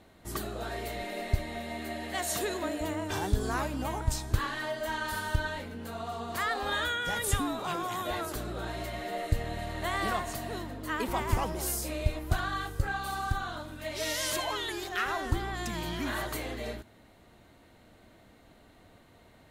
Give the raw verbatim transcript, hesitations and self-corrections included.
That's who I am. I lie not. I lie not. I lie That's who I am. That's who I am. That's you know, who I if I promise, if I promise, surely I will deliver.